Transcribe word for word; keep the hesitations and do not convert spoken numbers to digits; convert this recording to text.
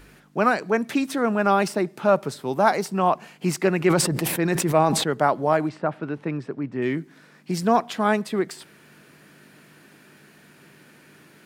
When I, when Peter and when I say purposeful, that is not, he's going to give us a definitive answer about why we suffer the things that we do. He's not trying to explain